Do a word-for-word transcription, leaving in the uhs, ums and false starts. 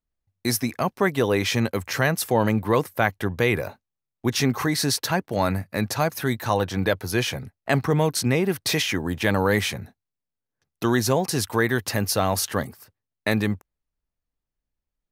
is the upregulation of transforming growth factor beta, which increases type one and type three collagen deposition and promotes native tissue regeneration. The result is greater tensile strength and improved